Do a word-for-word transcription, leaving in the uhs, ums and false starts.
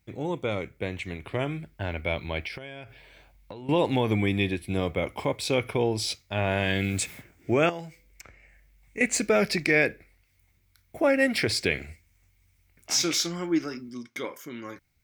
all about Benjamin Creme and about Maitreya, a lot more than we needed to know about crop circles, and, well, it's about to get quite interesting. So somehow we like got from like